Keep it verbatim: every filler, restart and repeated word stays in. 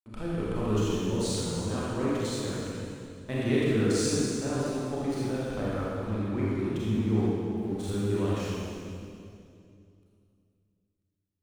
The paper published in Moscow an outrageous character, and he edited seven thousand copies of that paper coming weekly to New York for circulation.